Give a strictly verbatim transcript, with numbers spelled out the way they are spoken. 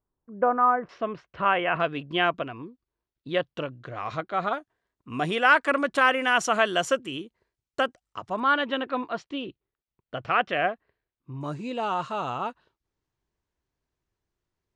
McDonald's संस्थायाः विज्ञापनं यत्र ग्राहकः महिलाकर्मचारिणा सह लसति तत् अपमानजनकम् अस्ति, तथा च महिलाः